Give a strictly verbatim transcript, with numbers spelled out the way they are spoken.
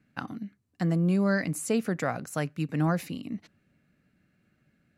and the newer and safer drugs like buprenorphine.